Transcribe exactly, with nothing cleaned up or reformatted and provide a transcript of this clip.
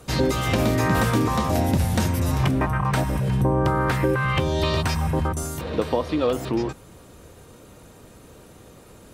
The fasting hours through